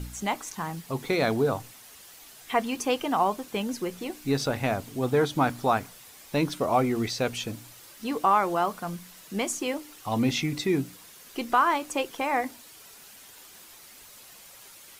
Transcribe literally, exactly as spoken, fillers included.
It's next time. Okay, I will. Have you taken all the things with you? Yes, I have. Well, there's my flight. Thanks for all your reception. You are welcome. Miss you. I'll miss you too. Goodbye. Take care.